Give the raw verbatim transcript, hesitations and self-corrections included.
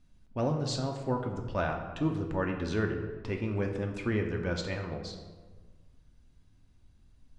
While on the South Fork of the Platte, two of the party deserted, taking with them three of their best animals.